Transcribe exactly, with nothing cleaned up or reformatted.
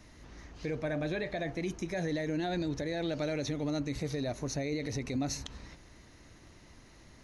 Pero para mayores características de la aeronave me gustaría darle la palabra al señor comandante en jefe de la Fuerza Aérea, que es el que más